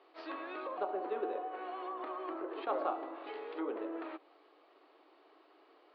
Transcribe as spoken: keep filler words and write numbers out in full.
Nothing to do with it. Shut up. Ruined it.